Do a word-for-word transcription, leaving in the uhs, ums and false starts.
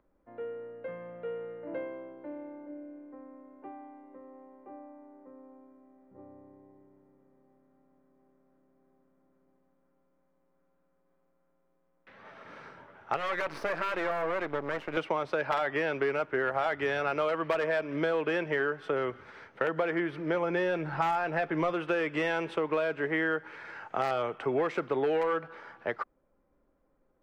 I know I got to say hi to you already, but make sure I just want to say hi again, being up here. Hi again. I know everybody hadn't milled in here, so for everybody who's milling in, hi and happy Mother's Day again. So glad you're here uh, to worship the Lord at